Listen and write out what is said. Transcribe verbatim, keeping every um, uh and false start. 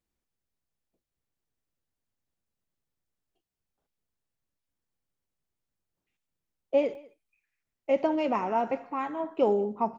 Ê, ê tao nghe bảo là Bách Khoa nó kiểu học